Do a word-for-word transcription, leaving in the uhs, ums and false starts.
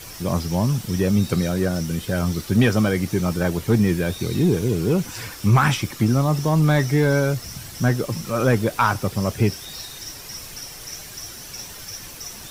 az van, ugye, mint ami a jelenetben is elhangzott, hogy mi az a melegítő nadrág, vagy hogy nézel ki, hogy másik pillanatban meg, meg a legártatlanabb hét